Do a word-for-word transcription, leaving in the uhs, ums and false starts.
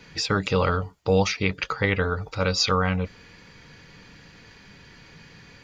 A circular, bowl-shaped crater that is surrounded